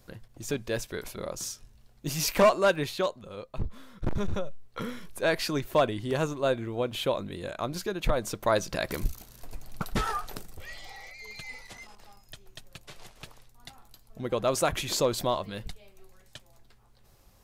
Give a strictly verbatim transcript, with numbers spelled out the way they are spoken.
He's so desperate for us. He just can't land a shot though. It's actually funny. He hasn't landed one shot on me yet. I'm just gonna try and surprise attack him. Oh my god, that was actually so smart of me.